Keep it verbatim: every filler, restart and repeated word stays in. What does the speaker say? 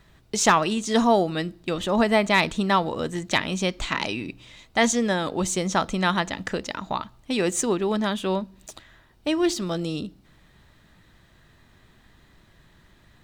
小一之后，我们有时候会在家里听到我儿子讲一些台语，但是呢我鲜少听到他讲客家话。有一次我就问他说，诶，为什么你